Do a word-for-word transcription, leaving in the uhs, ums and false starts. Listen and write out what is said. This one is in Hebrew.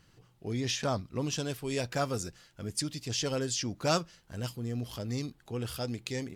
או יהיה שם, לא משנה איפה יהיה הקו הזה, המציאות תתיישר על איזשהו קו, אנחנו נהיה מוכנים, כל אחד מכם